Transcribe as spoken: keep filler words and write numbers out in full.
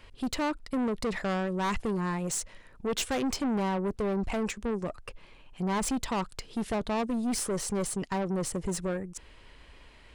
He talked and looked at her laughing eyes, which frightened him now with their impenetrable look, and as he talked he felt all the uselessness and idleness of his words.